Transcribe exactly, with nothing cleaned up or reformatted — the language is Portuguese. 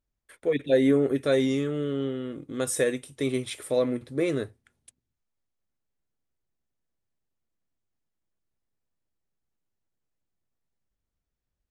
Pô, e tá aí, um, e tá aí um- uma série que tem gente que fala muito bem, né?